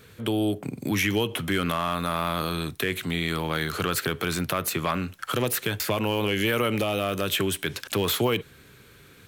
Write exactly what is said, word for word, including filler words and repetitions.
U, u životu bio na, na tekmi ovaj, hrvatske reprezentacije van Hrvatske. Stvarno ovaj, vjerujem da, da, da će uspjeti to osvojiti.